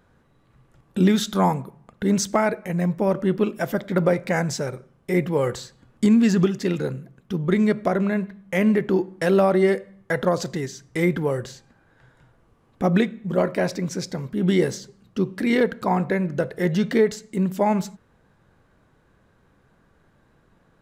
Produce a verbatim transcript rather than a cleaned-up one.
Live strong to inspire and empower people affected by cancer. eight words. Invisible children to bring a permanent end to L R A atrocities. eight words. Public Broadcasting System P B S to create content that educates, informs